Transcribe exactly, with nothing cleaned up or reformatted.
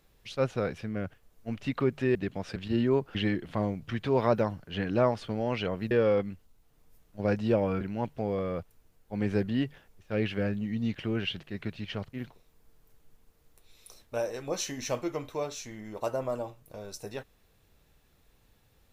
Ça, ça c'est me- mon petit côté dépenser vieillot. J'ai, enfin, plutôt radin. J'ai, là, en ce moment, j'ai envie de, euh, on va dire, euh, moins pour, euh, pour mes habits. Et c'est vrai que je vais à Uniqlo, j'achète quelques t-shirts Kill, quoi. Bah, et moi, je suis, je suis un peu comme toi, je suis radin malin. Euh, c'est-à-dire